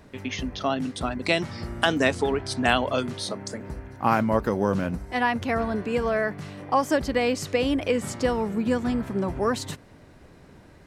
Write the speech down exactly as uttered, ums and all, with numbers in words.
time and time again, and therefore it's now owed something. I'm Marco Werman. And I'm Carolyn Beeler. Also today, Spain is still reeling from the worst